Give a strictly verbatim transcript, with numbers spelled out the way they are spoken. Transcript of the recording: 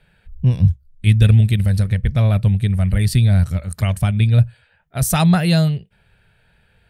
Mm-mm. Either mungkin venture capital atau mungkin fundraising, crowdfunding lah. Sama yang